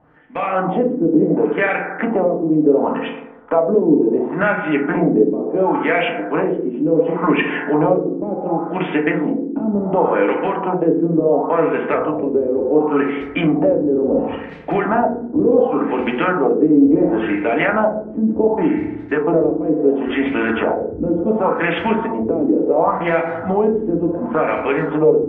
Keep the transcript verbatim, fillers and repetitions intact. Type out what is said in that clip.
Va încep să prindă chiar câteva cuvinte românești. Tabloul de destinație plin de Bacău, Iași, București, Chișinău și Cluj, uneori cu patru curse pe zi. Amândouă aeroporturi sunt la un pas de statutul de aeroporturi interne românești. Culmea, grosul vorbitorilor de engleză și italiană sunt copii de până la paisprezece cincisprezece ani. Născuți sau crescuți în Italia sau Anglia, mulți se duc în țara părinților